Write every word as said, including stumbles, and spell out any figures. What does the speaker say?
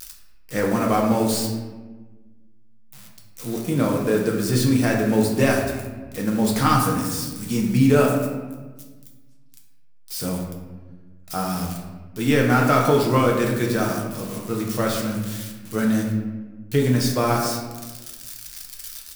at one of our most, you know, the, the position we had the most depth and the most confidence. We're getting beat up. So, uh, but yeah, man, I thought Coach Roy did a good job of really pressuring Brendan, picking his spots.